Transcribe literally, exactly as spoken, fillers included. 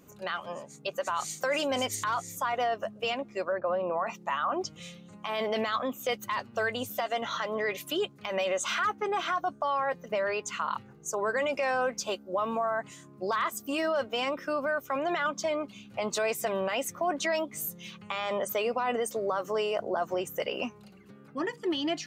Mountains. It's about thirty minutes outside of Vancouver going northbound. And the mountain sits at thirty-seven hundred feet, and they just happen to have a bar at the very top. So we're gonna go take one more last view of Vancouver from the mountain, enjoy some nice cold drinks, and say goodbye to this lovely, lovely city. One of the main attractions